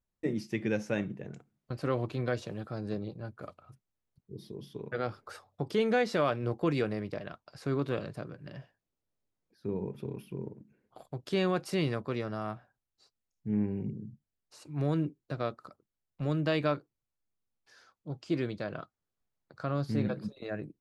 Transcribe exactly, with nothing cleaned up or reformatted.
にしてくださいみたいな。まあそれは保険会社よね、完全に。なんか、そうそうそだから保険会社は残るよね、みたいな。そういうことだよね、多分ね。う。そうそうそ保険は常に残るよな。う。うん。もん、だからか、問題が起きるみたいな可能性が常うん。にある。